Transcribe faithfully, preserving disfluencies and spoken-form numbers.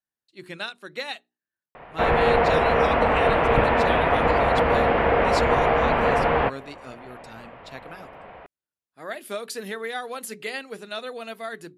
You cannot forget my man Johnny Rocket Adams and the Johnny Rocket Launchpad. These are all podcasts worthy of your time. Check them out. All right, folks, and here we are once again with another one of our debate